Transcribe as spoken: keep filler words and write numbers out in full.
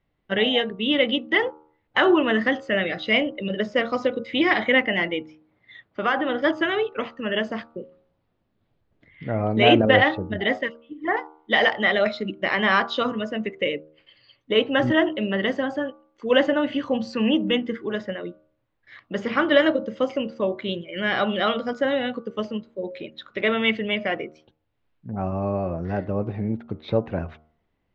حريه كبيره جدا اول ما دخلت ثانوي، عشان المدرسه الخاصه اللي كنت فيها اخرها كان اعدادي. فبعد ما دخلت ثانوي رحت مدرسه حكومه. اه، لقيت نقلة بقى وحشة دي. مدرسه فيها، لا لا نقله وحشه جدا، انا قعدت شهر مثلا في اكتئاب. لقيت مثلا المدرسه مثلا في اولى ثانوي في خمسمية بنت في اولى ثانوي. بس الحمد لله انا كنت في فصل متفوقين، يعني انا من اول ما دخلت ثانوي انا كنت في فصل متفوقين عشان كنت جايبه مية في المية في المية في اعدادي. اه لا، ده واضح ان انت كنت شاطرة أوي.